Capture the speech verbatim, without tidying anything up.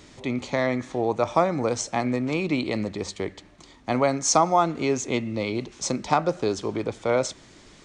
in caring for the homeless and the needy in the district. And when someone is in need, St Tabitha's will be the first